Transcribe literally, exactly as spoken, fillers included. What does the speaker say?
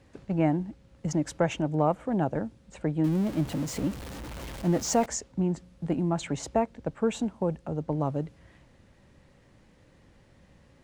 again, is an expression of love for another. It's for union and intimacy. And that sex means that you must respect the personhood of the beloved